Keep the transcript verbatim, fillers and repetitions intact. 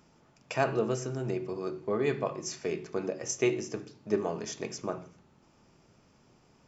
cat lovers in the neighbourhood worry about its fate when the estate is demolished next month